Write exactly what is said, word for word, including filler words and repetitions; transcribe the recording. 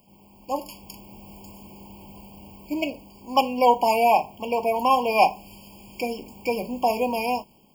แล้วที่มันมันเร็วไปอ่ะมันเร็วไปมากๆเลยอ่ะแกแกอย่าเพิ่งไปได้ไหมอ่ะ